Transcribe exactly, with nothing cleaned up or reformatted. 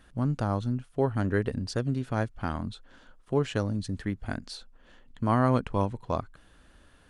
one thousand four hundred seventy-five pounds, four shillings and three pence. Tomorrow at twelve o'clock.